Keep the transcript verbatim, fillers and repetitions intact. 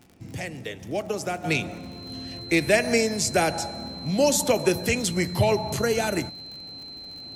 Dependent. What does that mean? It then means that most of the things we call prayer